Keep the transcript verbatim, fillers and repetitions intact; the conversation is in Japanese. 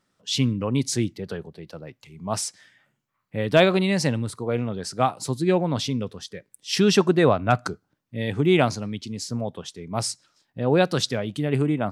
進路についてということをいただいています。えー、大学にねん生の息子がいるのですが、卒業後の進路として就職ではなく、えー、フリーランスの道に進もうとしています。えー、親としてはいきなりフリーラン